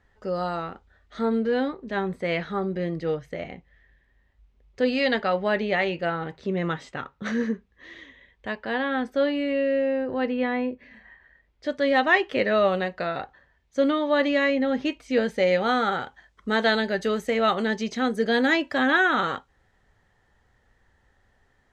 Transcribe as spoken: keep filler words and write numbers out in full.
僕は半分男性、半分女性というなんか割合が決めました。だからそういう割合、ちょっとやばいけど、なんかその割合の必要性は、まだなんか女性は同じチャンスがないから、